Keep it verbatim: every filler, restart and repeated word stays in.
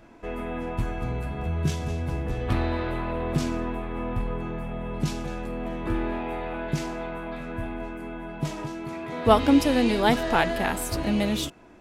Welcome to the New Life Podcast, a ministry